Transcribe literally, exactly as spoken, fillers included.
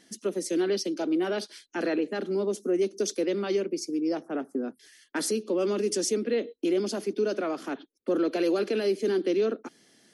profesionales encaminadas a realizar nuevos proyectos que den mayor visibilidad a la ciudad. Así, como hemos dicho siempre, iremos a Fitur a trabajar, por lo que, al igual que en la edición anterior,